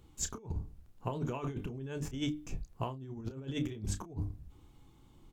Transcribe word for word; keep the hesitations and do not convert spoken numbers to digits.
sko. Han ga guttungen en fik. Han gjorde det vel i Grimsko.